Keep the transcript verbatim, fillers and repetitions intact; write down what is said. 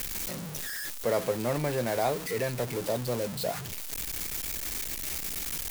però per norma general eren reclutats a l'atzar.